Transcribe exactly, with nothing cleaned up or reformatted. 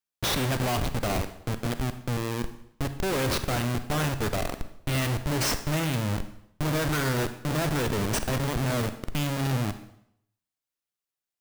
she had lost a dog. The forest trying to find her dog. And this thing, whatever, whatever it is, I don't know, came in